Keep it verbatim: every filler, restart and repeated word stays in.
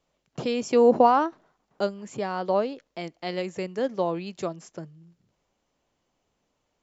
Tay Seow Huah Eng Siak Loy and Alexander Laurie Johnston